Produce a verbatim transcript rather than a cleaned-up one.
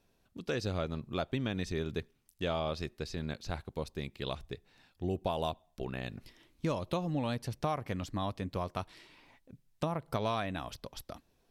Mutta ei se haitannut, läpi meni silti, ja sitten sinne sähköpostiin kilahti lupalappunen. Joo, tuohon mulla on itse asiassa tarkennus, mä otin tuolta tarkka lainaus tuosta.